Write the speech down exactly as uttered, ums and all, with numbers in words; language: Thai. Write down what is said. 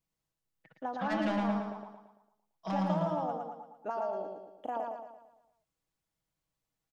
แล้วก็รออ๋อแล้วก็รอเราเรา